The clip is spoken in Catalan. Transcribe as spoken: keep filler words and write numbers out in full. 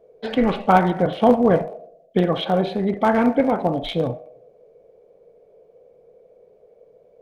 és que no es pagui per software, però s'ha de seguir pagant per la connexió.